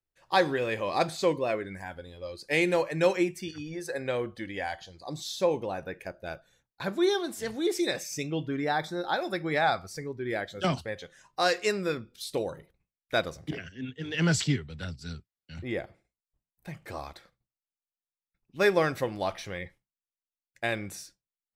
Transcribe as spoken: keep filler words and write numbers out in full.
I really hope. I'm so glad we didn't have any of those. Ain't no, no A T Es and no duty actions. I'm so glad they kept that. Have we haven't have we seen a single duty action? I don't think we have a single duty action no. expansion uh, in the story. That doesn't count. Yeah, in, in M S Q, but that's it. Yeah. yeah. Thank God. They learned from Lakshmi, and